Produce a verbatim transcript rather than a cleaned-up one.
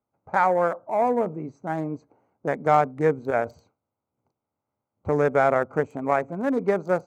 power, all of these things that God gives us to live out our Christian life. And then he gives us